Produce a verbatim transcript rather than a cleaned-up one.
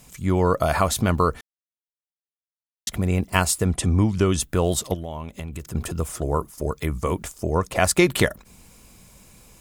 you're a House member committee and ask them to move those bills along and get them to the floor for a vote for Cascade Care.